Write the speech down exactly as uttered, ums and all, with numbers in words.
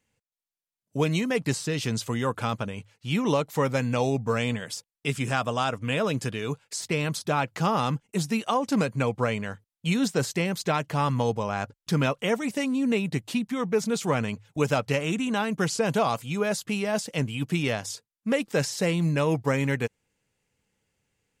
When you make decisions for your company, you look for the no-brainers. If you have a lot of mailing to do, Stamps dot com is the ultimate no-brainer. Use the Stamps dot com mobile app to mail everything you need to keep your business running with up to eighty-nine percent off U S P S and U P S. Make the same no-brainer decision.